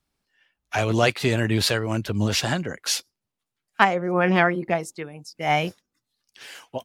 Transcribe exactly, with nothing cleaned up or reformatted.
I would like to introduce everyone to Melissa Hendricks. Hi, everyone. How are you guys doing today? Well,